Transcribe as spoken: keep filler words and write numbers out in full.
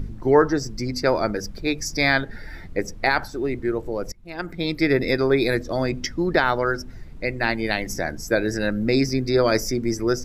gorgeous detail on this cake stand. It's absolutely beautiful. It's hand painted in Italy, and it's only two dollars and ninety-nine cents. That is an amazing deal. I see these listed